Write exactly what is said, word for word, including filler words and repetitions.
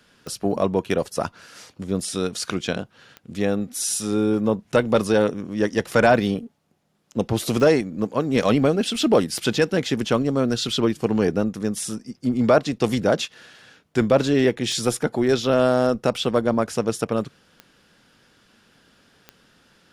zespół albo kierowca, mówiąc w skrócie. Więc no tak bardzo jak, jak Ferrari, no po prostu wydaje, no on, nie, oni mają najszybszy bolid. Przeciętnie jak się wyciągnie, mają najszybszy bolid Formuły jeden, więc im, im bardziej to widać, tym bardziej jakoś zaskakuje, że ta przewaga Maxa Verstappena